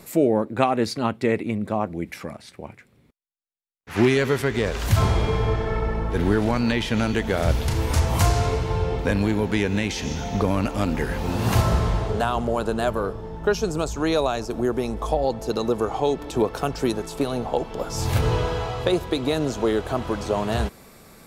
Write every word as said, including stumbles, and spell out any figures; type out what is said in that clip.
For God is not dead, in God we trust. Watch. If we ever forget that we're one nation under God, then we will be a nation gone under. Now more than ever, Christians must realize that we are being called to deliver hope to a country that's feeling hopeless. Faith begins where your comfort zone ends.